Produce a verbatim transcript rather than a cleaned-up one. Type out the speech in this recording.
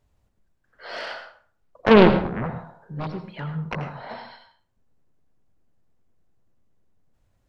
Oh, verde e bianco.